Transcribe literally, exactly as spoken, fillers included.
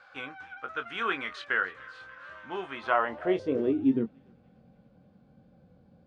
but the viewing experience. Movies are increasingly either